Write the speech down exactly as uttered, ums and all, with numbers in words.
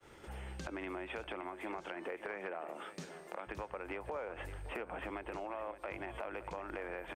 La mínima dieciocho, la máxima treinta y tres grados. Pronóstico para el día jueves, cielo parcialmente nublado e inestable con leve descenso.